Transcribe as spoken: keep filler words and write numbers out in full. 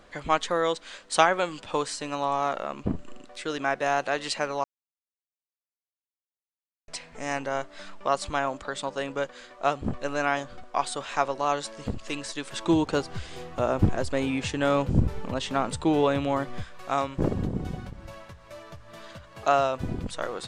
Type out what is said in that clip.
my tutorials. Sorry I've been posting a lot. Um, it's really my bad. I just had a lot. And uh, well, that's my own personal thing, but um, and then I also have a lot of th things to do for school because, uh, as many of you should know, unless you're not in school anymore, um, uh, sorry, what was